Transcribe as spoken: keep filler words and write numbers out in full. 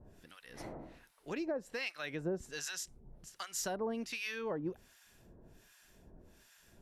But no, it is. What do you guys think? Like, is this is this unsettling to you? Are you